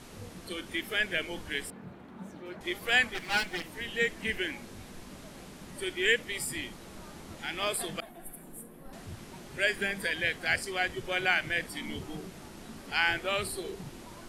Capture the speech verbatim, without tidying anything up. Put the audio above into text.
to defend democracy, to defend the mandate freely given to the A P C and also by President-elect Asiwaju Bola Ahmed Tinubu, and also